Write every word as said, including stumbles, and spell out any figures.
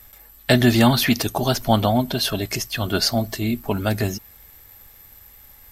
Elle devient ensuite correspondante sur les questions de santé pour le magazine.